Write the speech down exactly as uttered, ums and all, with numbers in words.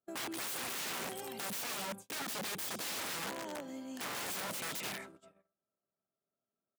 future.